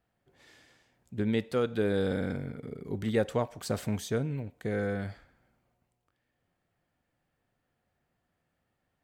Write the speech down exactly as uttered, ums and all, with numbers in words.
de méthode euh, obligatoire pour que ça fonctionne. Donc, euh,